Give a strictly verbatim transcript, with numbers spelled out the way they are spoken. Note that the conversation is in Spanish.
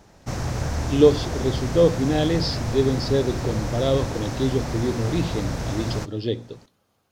Los resultados finales deben ser comparados con aquellos que dieron origen a dicho proyecto.